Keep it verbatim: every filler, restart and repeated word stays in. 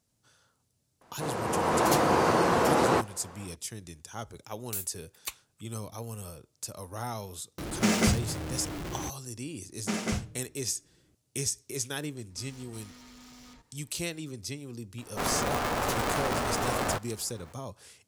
I just want you to talk. I just want it to be a trending topic. I wanted to, you know, I want to to arouse conversation. That's all it is. It's and it's it's it's not even genuine. You can't even genuinely be upset because there's nothing to be upset about.